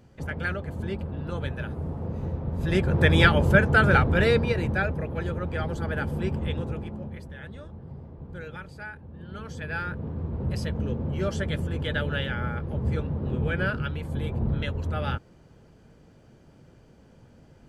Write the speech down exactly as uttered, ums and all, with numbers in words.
Está claro que Flick no vendrá. Flick tenía ofertas de la Premier y tal, por lo cual yo creo que vamos a ver a Flick en otro equipo este año, pero el Barça no será ese club. Yo sé que Flick era una opción muy buena, a mí Flick me gustaba